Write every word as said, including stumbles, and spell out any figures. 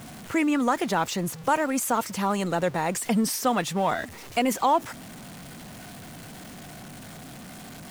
premium luggage options, buttery soft Italian leather bags, and so much more. And is all... Pr-